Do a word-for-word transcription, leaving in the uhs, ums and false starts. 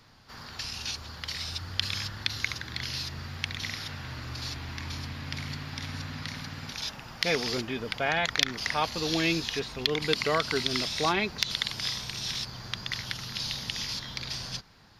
Okay, we're going to do the back and the top of the wings just a little bit darker than the flanks.